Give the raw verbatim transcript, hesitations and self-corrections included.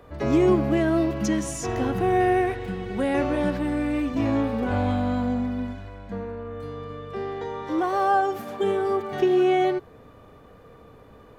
You will discover wherever you roam. Love will be in